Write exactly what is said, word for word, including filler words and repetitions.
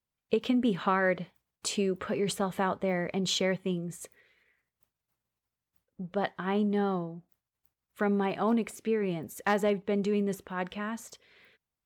it can be hard to put yourself out there and share things. But I know from my own experience, as I've been doing this podcast,